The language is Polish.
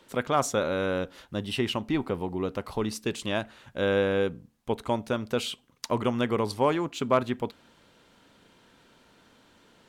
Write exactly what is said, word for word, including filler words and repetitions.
Ekstraklasę na dzisiejszą piłkę w ogóle, tak holistycznie, pod kątem też ogromnego rozwoju, czy bardziej pod